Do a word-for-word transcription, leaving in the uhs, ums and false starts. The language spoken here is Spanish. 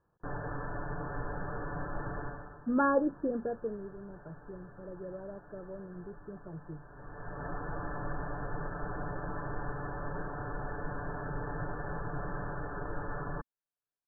Mary siempre ha tenido una pasión para llevar a cabo la industria infantil.